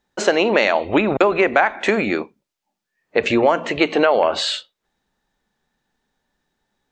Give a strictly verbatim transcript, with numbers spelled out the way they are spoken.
us an email. We will get back to you if you want to get to know us.